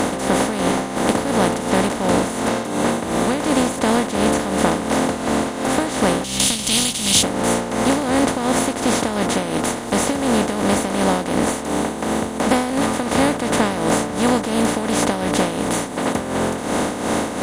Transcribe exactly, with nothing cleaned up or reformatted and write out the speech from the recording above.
for free, equivalent to thirty pulls. Where do these stellar jades come from? Firstly, from daily commissions. You will earn twelve sixty stellar jades, assuming you don't miss any logins. Then, from character trials, you will gain forty stellar jades.